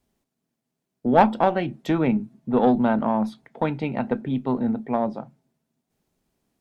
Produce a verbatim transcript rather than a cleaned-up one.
"What are they doing?" the old man asked, pointing at the people in the plaza.